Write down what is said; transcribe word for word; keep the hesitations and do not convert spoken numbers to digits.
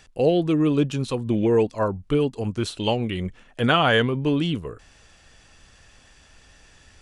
All the religions of the world are built on this longing, and I am a believer.